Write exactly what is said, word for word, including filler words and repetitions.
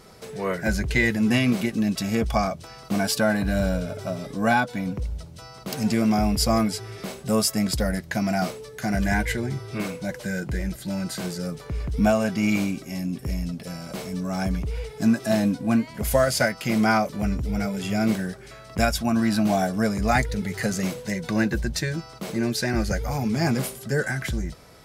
Word. As a kid, and then getting into hip-hop when I started uh, uh, rapping and doing my own songs, those things started coming out kind of naturally, hmm. like the the influences of melody and and uh, and rhyming. And and when The Pharcyde came out when when I was younger, that's one reason why I really liked them, because they they blended the two. You know what I'm saying? I was like, oh man, they're they're actually